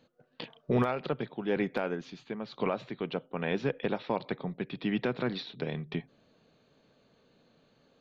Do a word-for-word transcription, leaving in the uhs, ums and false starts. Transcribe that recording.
Un'altra peculiarità del sistema scolastico giapponese è la forte competitività tra gli studenti.